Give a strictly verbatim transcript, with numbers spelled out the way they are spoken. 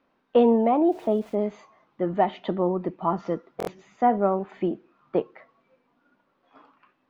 In many places, the vegetable deposit is several feet thick.